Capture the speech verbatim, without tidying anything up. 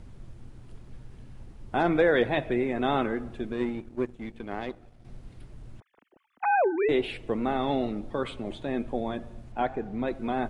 I'm very happy and honored to be with you tonight. I wish, from my own personal standpoint, I could make my